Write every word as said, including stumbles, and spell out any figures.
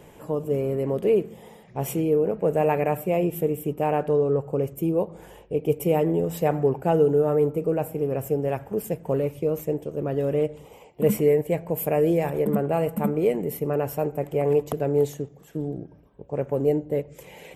hijos de, de Motril. Así, bueno, pues dar las gracias y felicitar a todos los colectivos eh, que este año se han volcado nuevamente con la celebración de las cruces, colegios, centros de mayores, residencias, cofradías y hermandades también de Semana Santa que han hecho también su, su correspondiente